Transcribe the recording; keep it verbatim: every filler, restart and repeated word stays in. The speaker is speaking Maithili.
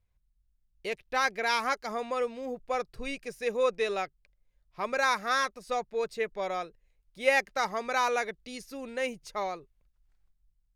एकटा ग्राहक हमर मुँह पर थूकि सेहो देलक। हमरा हाथसँ पोछय पड़ल किएक तँ हमरा लग टिश्यू नहि छल।